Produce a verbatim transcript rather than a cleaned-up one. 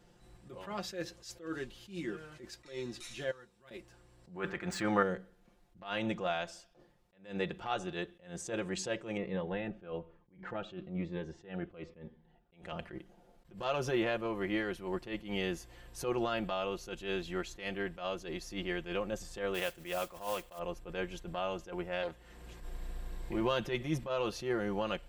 The process started here, explains Jared Wright. With the consumer buying the glass, and then they deposit it, and instead of recycling it in a landfill, we crush it and use it as a sand replacement in concrete. The bottles that you have over here is what we're taking is soda lime bottles, such as your standard bottles that you see here. They don't necessarily have to be alcoholic bottles, but they're just the bottles that we have. We want to take these bottles here and we want to